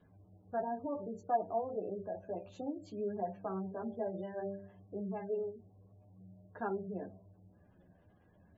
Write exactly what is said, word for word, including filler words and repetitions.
But I hope despite all the imperfections, you have found some pleasure in having come here.